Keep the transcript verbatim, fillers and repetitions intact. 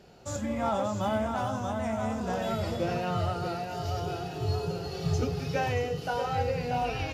मनाने लग गया, झुक गए तारे।